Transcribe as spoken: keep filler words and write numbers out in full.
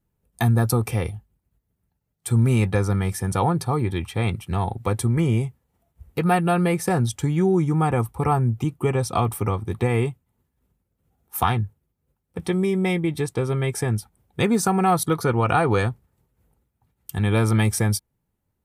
And that's okay. To me, it doesn't make sense. I won't tell you to change, no. But to me, it might not make sense. To you, you might have put on the greatest outfit of the day. Fine. But to me, maybe it just doesn't make sense. Maybe someone else looks at what I wear and it doesn't make sense.